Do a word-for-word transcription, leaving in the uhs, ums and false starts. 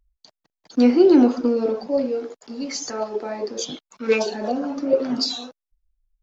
Княгиня махнула рукою, їй стало байдуже, вона згадала про інше.